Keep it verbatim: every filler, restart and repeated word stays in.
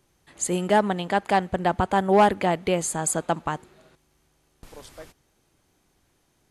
sehingga meningkatkan pendapatan warga desa setempat.